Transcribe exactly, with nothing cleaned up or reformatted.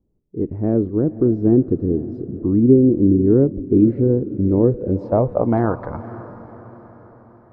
It has representatives breeding in Europe, Asia, North and South America.